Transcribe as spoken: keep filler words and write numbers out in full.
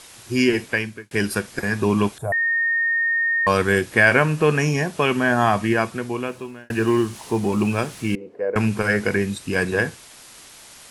ही एक टाइम पे खेल सकते हैं, दो लोग। और कैरम तो नहीं है, पर मैं हाँ अभी आपने बोला तो मैं जरूर को बोलूँगा कि कैरम का एक अरेंज किया जाए।